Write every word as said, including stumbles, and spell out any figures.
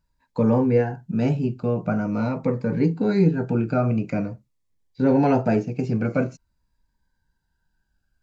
Colombia, México, Panamá, Puerto Rico y República Dominicana. Esos son como los países que siempre participan.